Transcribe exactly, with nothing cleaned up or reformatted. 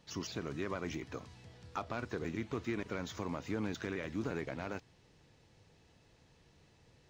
Sus se lo lleva Bellito. Aparte Bellito tiene transformaciones que le ayuda de ganar a